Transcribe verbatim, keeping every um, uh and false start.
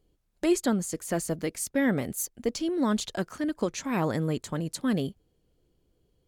Based on the success of the experiments, the team launched a clinical trial in late twenty twenty.